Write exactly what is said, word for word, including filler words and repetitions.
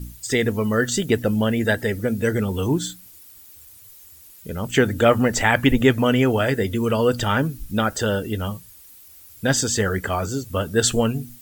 state of emergency, get the money that they've they're going to lose. You know, I'm sure the government's happy to give money away. They do it all the time, not to, you know, necessary causes, but this one